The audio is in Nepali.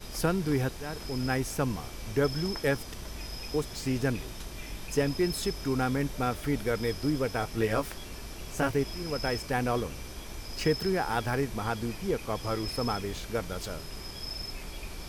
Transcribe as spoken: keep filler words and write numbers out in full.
सन् दुई हजार उन्नाइससम्म डब्ल्युएफ पोस्ट सिजनले च्याम्पियनसिप टुर्नामेन्टमा फिड गर्ने दुईवटा प्लेअफ साथै तीनवटा स्ट्यान्डअलोन क्षेत्रीय आधारित महाद्वीपीय कपहरू समावेश गर्दछ।